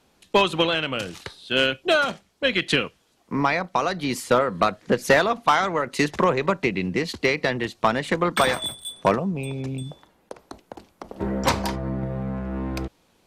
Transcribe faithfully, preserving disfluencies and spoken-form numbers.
Disposable enemas. Uh, no, make it two. My apologies, sir, but the sale of fireworks is prohibited in this state and is punishable by a... Follow me.